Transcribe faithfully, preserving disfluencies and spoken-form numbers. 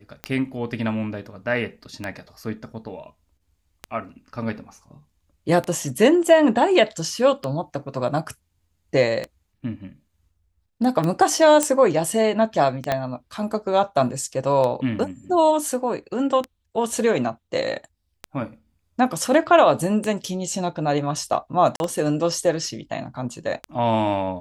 か健康的な問題とかダイエットしなきゃとかそういったことはある考えてますか？いや私全然ダイエットしようと思ったことがなくて、うんうん、なんか昔はすごい痩せなきゃみたいなの感覚があったんですけど、うんうんうん、運動をすごい運動をするようになって、はい、なんかそれからは全然気にしなくなりました。まあどうせ運動してるしみたいな感じで。あ